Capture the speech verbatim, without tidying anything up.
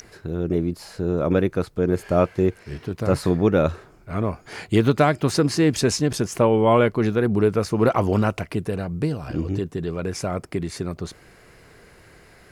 nejvíc Amerika, Spojené státy, ta svoboda. Ano, je to tak, to jsem si přesně představoval, jako že tady bude ta svoboda a ona taky teda byla, jo, ty, ty devadesátky, když si na to